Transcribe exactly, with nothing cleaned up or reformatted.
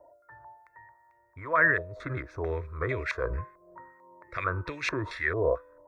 一万人心里说没有神，他们都是邪恶，